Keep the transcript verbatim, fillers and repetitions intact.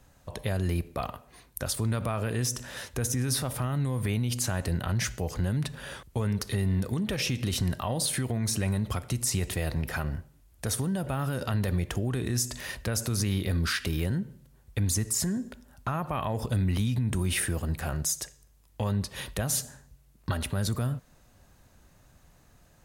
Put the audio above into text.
erlebbar. Das Wunderbare ist, dass dieses Verfahren nur wenig Zeit in Anspruch nimmt und in unterschiedlichen Ausführungslängen praktiziert werden kann. Das Wunderbare an der Methode ist, dass du sie im Stehen, im Sitzen, aber auch im Liegen durchführen kannst. Und das manchmal sogar